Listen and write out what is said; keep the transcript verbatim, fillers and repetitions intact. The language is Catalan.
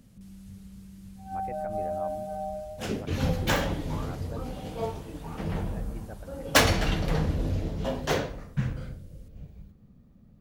Amb aquest canvi de nom, les persones donar-se com a posició independent.